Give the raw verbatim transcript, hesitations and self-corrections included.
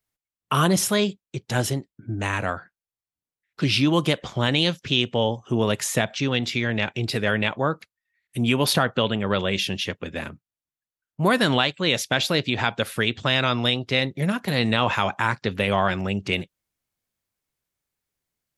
honestly, it doesn't matter, because you will get plenty of people who will accept you into your net, into their network, and you will start building a relationship with them. More than likely, especially if you have the free plan on LinkedIn, you're not going to know how active they are on LinkedIn